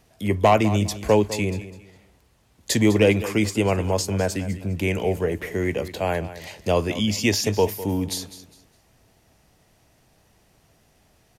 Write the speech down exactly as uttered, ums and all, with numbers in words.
your body needs protein to be able to increase the amount of muscle mass that you can gain over a period of time. Now, the easiest simple foods